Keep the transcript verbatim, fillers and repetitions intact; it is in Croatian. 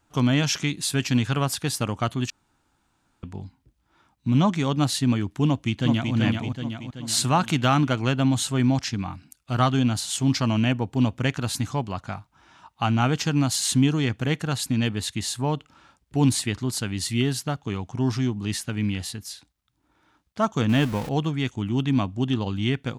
Komejaški, svećenik Hrvatske starokatoličke. Mnogi od nas imaju puno pitanja o nebu. Svaki dan ga gledamo svojim očima. Raduje nas sunčano nebo puno prekrasnih oblaka, a navečer nas smiruje prekrasni nebeski svod pun svjetlucavih zvijezda koje okružuju blistavi mjesec. Tako je nebo oduvijek u ljudima budilo lijepe